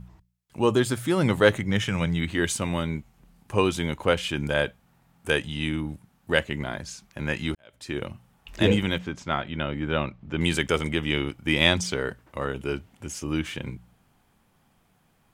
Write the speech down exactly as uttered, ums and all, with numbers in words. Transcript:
Well, there's a feeling of recognition when you hear someone posing a question that that you recognize and that you have too. And yeah. even if it's not, you know, you don't, the music doesn't give you the answer or the, the solution,